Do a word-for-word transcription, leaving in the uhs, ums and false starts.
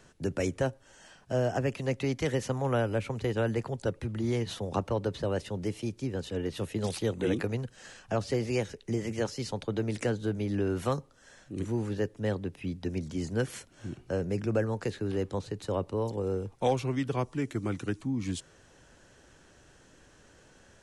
de Païta. Euh, avec une actualité, récemment, la, la Chambre territoriale des comptes a publié son rapport d'observation définitive hein, sur la gestion financière de oui. la commune. Alors, c'est les, exer- les exercices entre deux mille quinze et deux mille vingt. Oui. Vous, vous êtes maire depuis deux mille dix-neuf. Oui. Euh, mais globalement, qu'est-ce que vous avez pensé de ce rapport euh... Or, j'ai envie de rappeler que malgré tout, je